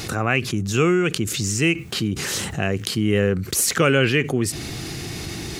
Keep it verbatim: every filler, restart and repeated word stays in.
Travail qui est dur, qui est physique, qui, euh, qui est euh, psychologique aussi.